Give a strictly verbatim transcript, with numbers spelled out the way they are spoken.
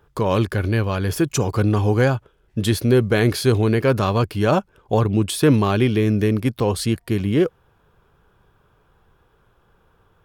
کال کرنے والے سے چوکنا ہو گیا جس نے بینک سے ہونے کا دعوی کیا اور مجھ سے مالی لین دین کی توثیق کے لیے